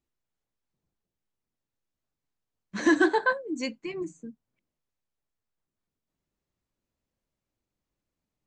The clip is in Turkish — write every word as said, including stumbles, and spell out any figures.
Ciddi misin?